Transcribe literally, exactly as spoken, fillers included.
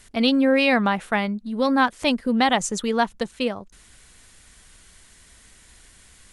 And in your ear, my friend, you will not think who met us as we left the field.